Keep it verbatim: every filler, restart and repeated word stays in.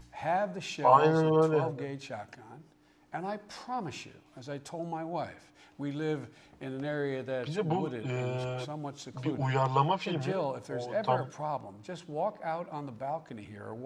have the shells of the twelve gauge shotgun, and I promise you, as I told my wife, we live in an area that's wooded and somewhat secluded. Jill, if there's ever a problem, just walk out on the balcony here.